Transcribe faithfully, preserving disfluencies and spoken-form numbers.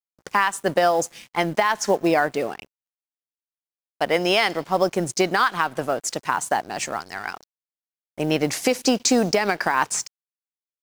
pass the bills, and that's what we are doing. But in the end, Republicans did not have the votes to pass that measure on their own. They needed fifty-two Democrats